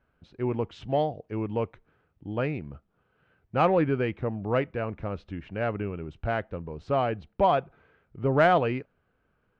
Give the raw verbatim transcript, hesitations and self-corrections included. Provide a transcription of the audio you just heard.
It would look small. It would look lame. Not only did they come right down Constitution Avenue and it was packed on both sides, but the rally